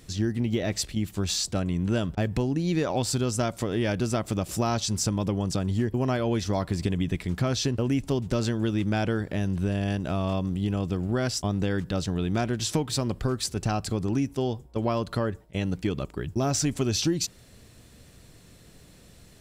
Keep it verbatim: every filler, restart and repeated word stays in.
You're going to get X P for stunning them. I believe it also does that for, yeah, it does that for the flash and some other ones on here. The one I always rock is going to be the concussion. The lethal doesn't really matter. And then, um, you know, the rest on there doesn't really matter. Just focus on the perks, the tactical, the lethal, the wild card, and the field upgrade. Lastly, for the streaks,